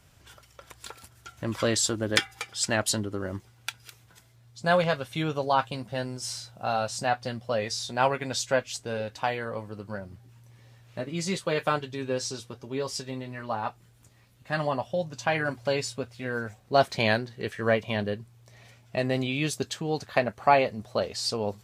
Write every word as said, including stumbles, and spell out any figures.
in place so that it snaps into the rim. So now we have a few of the locking pins uh, snapped in place. So now we're going to stretch the tire over the rim. Now the easiest way I found to do this is with the wheel sitting in your lap. You kind of want to hold the tire in place with your left hand if you're right-handed, and then you use the tool to kind of pry it in place. So we'll